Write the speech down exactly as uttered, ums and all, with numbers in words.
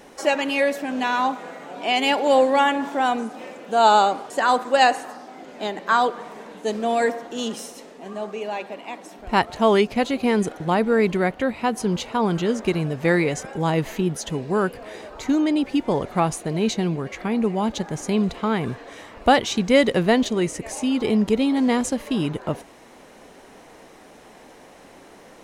Seven years from now, and it will run from the southwest and out the northeast, and there'll be like an X. Pat Tully, Ketchikan's library director, had some challenges getting the various live feeds to work. Too many people across the nation were trying to watch at the same time. But she did eventually succeed in getting a NASA feed of